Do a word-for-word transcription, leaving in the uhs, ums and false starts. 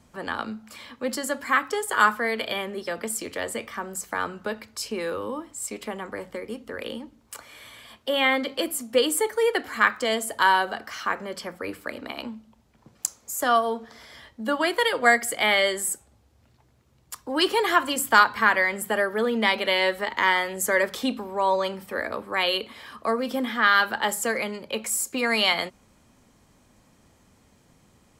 which is a practice offered in the Yoga Sutras. It comes from book two, sutra number thirty-three. And it's basically the practice of cognitive reframing. So the way that it works is we can have these thought patterns that are really negative and sort of keep rolling through, right? Or we can have a certain experience